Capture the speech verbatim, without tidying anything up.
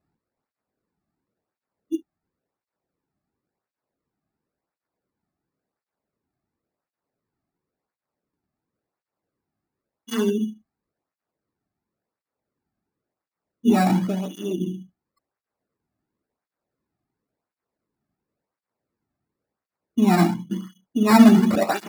Mhm. Ja, okay. Mhm. Ja. Ja, man hat auch einfach